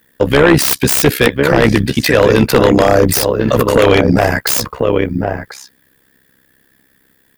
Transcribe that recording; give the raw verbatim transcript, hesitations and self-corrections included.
a very specific very kind specific of detail into the lives into of the Chloe and Max. Of Chloe and Max.